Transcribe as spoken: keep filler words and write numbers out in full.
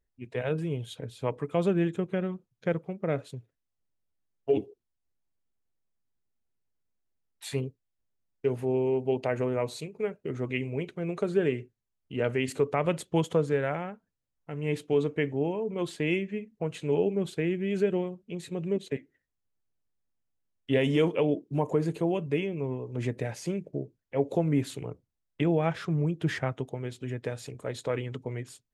ITAzinho. É só por causa dele que eu quero, quero comprar, assim. Ou- Sim, eu vou voltar a jogar o cinco, né? Eu joguei muito, mas nunca zerei. E a vez que eu tava disposto a zerar, a minha esposa pegou o meu save, continuou o meu save e zerou em cima do meu save. E aí, eu, eu- uma coisa que eu odeio no, no G T A V é o começo, mano. Eu acho muito chato o começo do G T A V, a historinha do começo.